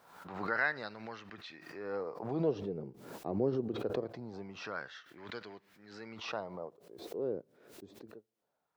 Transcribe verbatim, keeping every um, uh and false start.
выгорание, оно может быть э, вынужденным, а может быть, которое ты не замечаешь. И вот это вот незамечаемая вот эта история, то есть ты как